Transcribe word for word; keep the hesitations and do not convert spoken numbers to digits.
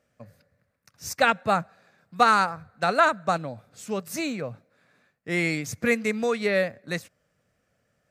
scappa, va da Labano, suo zio, e prende in moglie le sue